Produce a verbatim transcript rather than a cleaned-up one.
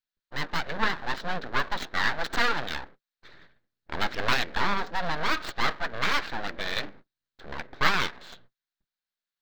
Mata dua langsung to what the Spirit was telling you. And if you learn those, then the next step would naturally be to learn plans.